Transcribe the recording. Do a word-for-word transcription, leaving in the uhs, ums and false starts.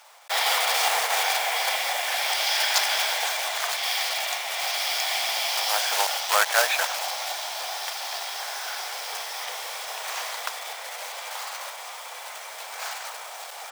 Nice little location.